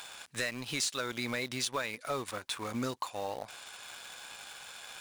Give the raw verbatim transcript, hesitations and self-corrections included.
Then he slowly made his way over to a milk hall.